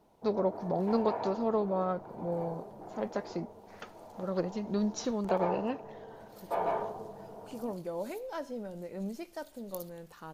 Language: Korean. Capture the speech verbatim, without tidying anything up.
도 그렇고 먹는 것도 서로 막 뭐 살짝씩 뭐라고 해야 되지? 눈치 본다고 해야 되나? 그죠. 혹시 그럼 여행 가시면 음식 같은 거는 다